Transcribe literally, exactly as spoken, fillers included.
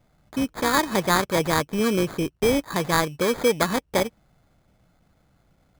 कि चार हजार प्रजातियों में से एक हजार दो सौ बहत्तर